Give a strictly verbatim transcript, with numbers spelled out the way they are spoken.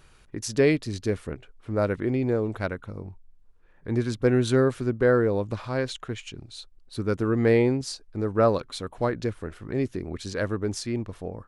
Its date is different from that of any known catacomb, and it has been reserved for the burial of the highest Christians, so that the remains and the relics are quite different from anything which has ever been seen before.